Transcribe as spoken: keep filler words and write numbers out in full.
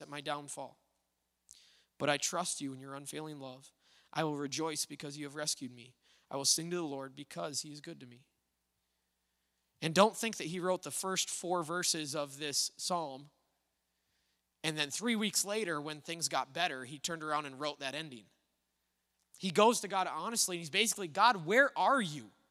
at my downfall. But I trust you in your unfailing love. I will rejoice because you have rescued me. I will sing to the Lord because he is good to me. And don't think that he wrote the first four verses of this psalm, and then three weeks later, when things got better, he turned around and wrote that ending. He goes to God honestly, and he's basically, God, where are you?